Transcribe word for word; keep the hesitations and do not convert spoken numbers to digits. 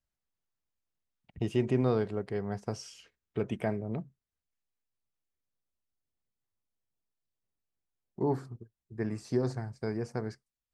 Y sí entiendo de lo que me estás platicando, ¿no? Uf, deliciosa, o sea, ya sabes.